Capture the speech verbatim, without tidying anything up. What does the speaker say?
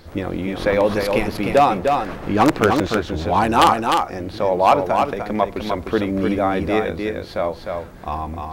You know, you, you say, know, oh, this say, can't, oh, this be, can't done. be done. The young person, young person says, why not? Why not? And so and a lot so of times they come up with some pretty neat ideas. ideas. So, so um,